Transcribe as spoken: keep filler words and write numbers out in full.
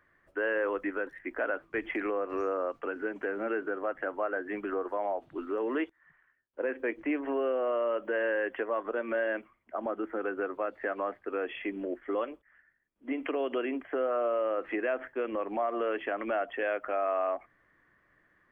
de o diversificare a speciilor prezente în rezervația Valea Zimbilor, Vama Buzăului. Respectiv, de ceva vreme am adus în rezervația noastră și mufloni, dintr-o dorință firească, normală, și anume aceea ca